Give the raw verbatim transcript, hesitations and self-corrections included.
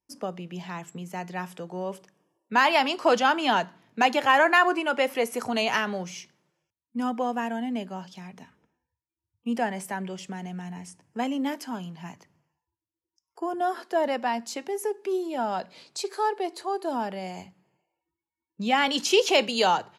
با بیبی حرف میزد رفت و گفت مریم این کجا میاد؟ مگه قرار نبود اینو بفرستی خونه عموش؟ ناباورانه نگاه کردم. میدانستم دشمن من است ولی نه تا این حد. گناه داره بچه، بذار بیاد. چی کار به تو داره؟ یعنی چی که بیاد؟